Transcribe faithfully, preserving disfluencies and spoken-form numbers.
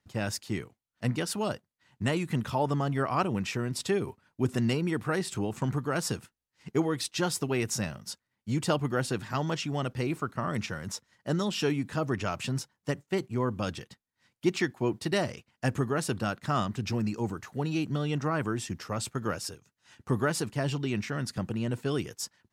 CastQ. And guess what? Now you can call them on your auto insurance too with the Name Your Price tool from Progressive. It works just the way it sounds. You tell Progressive how much you want to pay for car insurance, and they'll show you coverage options that fit your budget. Get your quote today at Progressive dot com to join the over twenty-eight million drivers who trust Progressive. Progressive Casualty Insurance Company and Affiliates.